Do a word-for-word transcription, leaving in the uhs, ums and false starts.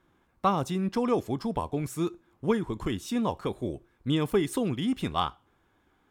大金周六福珠宝公司为回馈新老客户，免费送礼品啦！